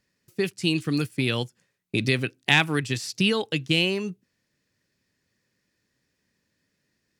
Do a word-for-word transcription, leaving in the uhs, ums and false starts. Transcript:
fifteen from the field. He did average a steal a game.